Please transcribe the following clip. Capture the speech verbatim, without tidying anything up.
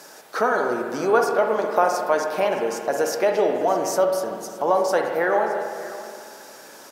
Currently, the U S government classifies cannabis as a Schedule one substance alongside heroin,